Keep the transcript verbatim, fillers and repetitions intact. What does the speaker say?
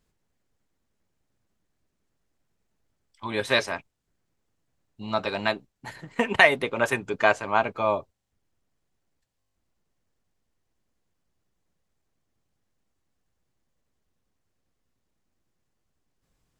Julio César, no te con- na- nadie te conoce en tu casa, Marco.